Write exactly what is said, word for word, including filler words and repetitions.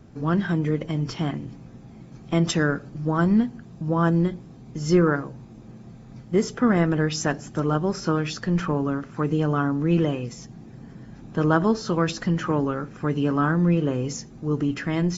one hundred ten. Enter one one zero. This parameter sets the level source controller for the alarm relays. The level source controller for the alarm relays will be trans